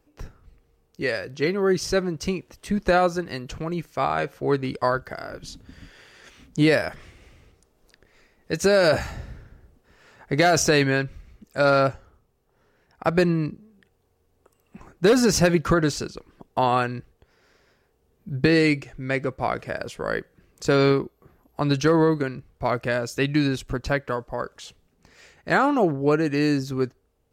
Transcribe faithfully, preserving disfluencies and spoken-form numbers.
Yeah, January seventeenth, two thousand twenty-five for the archives. Yeah. It's a... Uh, I gotta say, man, uh, I've been... There's this heavy criticism on big mega podcasts, right? So, on the Joe Rogan podcast, they do this Protect Our Parks. And I don't know what it is with